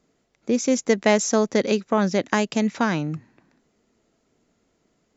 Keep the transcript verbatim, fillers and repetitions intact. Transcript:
this is the best Salted Egg Prawns that I can find